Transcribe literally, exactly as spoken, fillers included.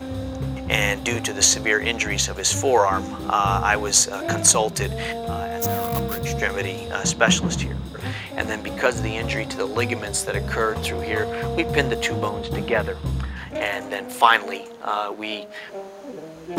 And due to the severe injuries of his forearm, uh, I was uh, consulted uh, as our upper extremity uh, specialist here. And then because of the injury to the ligaments that occurred through here, we pinned the two bones together. And then finally, uh, we